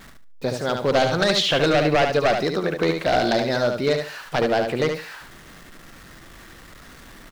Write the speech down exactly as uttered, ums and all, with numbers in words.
जैसे मैं आपको बता रहा था ना, स्ट्रगल वाली बात जब आती है तो मेरे को एक लाइन याद आती है परिवार के लिए,